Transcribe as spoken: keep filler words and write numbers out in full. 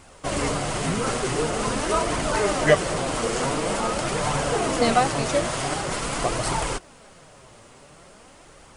Yep. Stand by, future.